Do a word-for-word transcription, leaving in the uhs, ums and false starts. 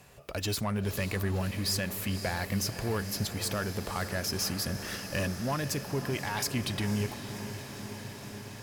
I just wanted to thank everyone who sent feedback and support since we started the podcast this season, and wanted to quickly ask you to do me a